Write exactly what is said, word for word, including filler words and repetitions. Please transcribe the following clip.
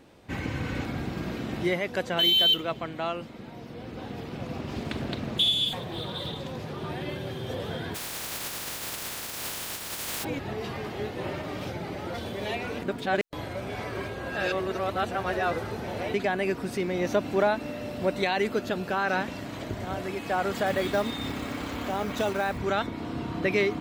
ये है कचहरी का दुर्गा पंडाल। ठीक आने की खुशी में ये सब पूरा मोतिहारी को चमका रहा है। यहाँ देखिए चारों साइड एकदम काम चल रहा है पूरा। देखिए